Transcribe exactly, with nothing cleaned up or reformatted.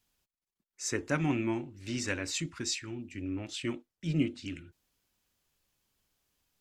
Cet amendement vise à la suppression d'une mention inutile.